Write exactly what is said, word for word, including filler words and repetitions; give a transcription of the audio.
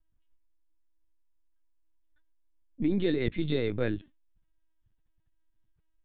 Ɓingel e fija e ball.